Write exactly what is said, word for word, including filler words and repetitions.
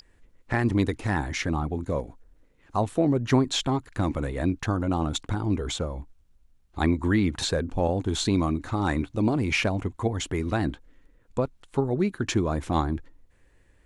Hand me the cash and I will go. I'll form a joint stock company and turn an honest pound or so." "I'm grieved," said Paul, "to seem unkind. The money shall of course be lent, but for a week or two, I find."